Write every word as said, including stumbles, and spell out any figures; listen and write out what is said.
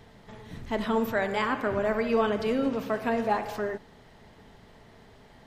head home for a nap or whatever you want to do before coming back for